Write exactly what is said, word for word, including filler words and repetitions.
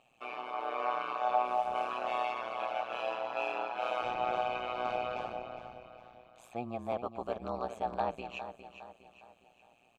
Синє небо повернулося набіч.